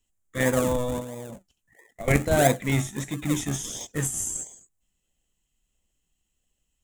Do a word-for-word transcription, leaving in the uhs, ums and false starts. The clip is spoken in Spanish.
Pero ahorita Chris, es que Chris es, es